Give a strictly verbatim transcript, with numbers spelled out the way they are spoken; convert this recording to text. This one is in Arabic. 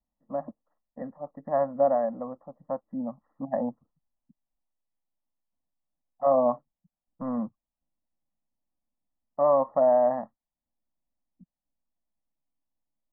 اسمها اللي بتحطي فيها الزرع، اللي بتحطي فيها الطينة، اسمها ايه؟ اه. امم. اه ف